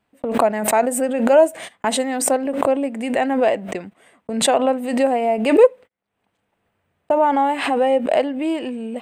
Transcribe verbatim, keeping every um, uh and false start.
في القناه وفعلي زر الجرس عشان يوصلك كل جديد انا بقدمه، وان شاء الله الفيديو هيعجبك. طبعا اهو يا حبايب قلبي